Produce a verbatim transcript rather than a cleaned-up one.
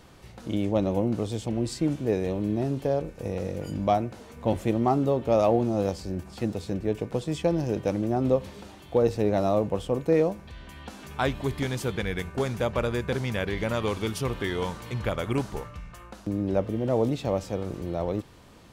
Y bueno, con un proceso muy simple de un enter eh, van confirmando cada una de las ciento sesenta y ocho posiciones, determinando cuál es el ganador por sorteo. Hay cuestiones a tener en cuenta para determinar el ganador del sorteo en cada grupo. La primera bolilla va a ser la bolilla